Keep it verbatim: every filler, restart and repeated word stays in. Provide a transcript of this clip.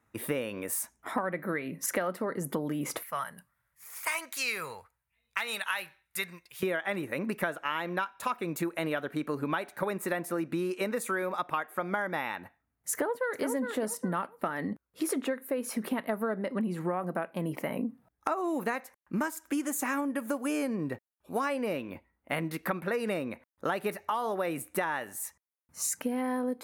things. Hard agree. Skeletor is the least fun. Thank you! I mean, I didn't hear anything because I'm not talking to any other people who might coincidentally be in this room apart from Merman. Skeletor isn't just not fun. He's a jerkface who can't ever admit when he's wrong about anything. Oh, that must be the sound of the wind, whining and complaining like it always does. Skeletor,